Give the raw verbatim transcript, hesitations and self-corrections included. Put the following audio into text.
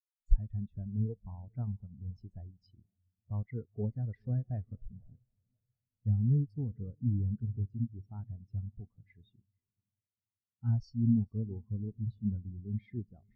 财产权没有保障等联系在一起，导致国家的衰败和贫困。两位作者预言中国经济发展将不可持续。阿西莫格鲁和罗宾逊的理论视角